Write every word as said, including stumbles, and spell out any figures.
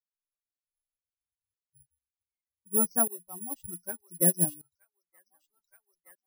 Голосовой помощник, как тебя зовут?